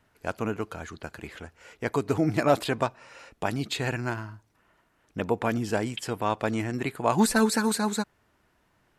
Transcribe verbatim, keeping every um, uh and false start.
Já to nedokážu tak rychle, jako to uměla třeba paní Černá, nebo paní Zajícová, paní Hendrichová. Husa, husa, husa, husa.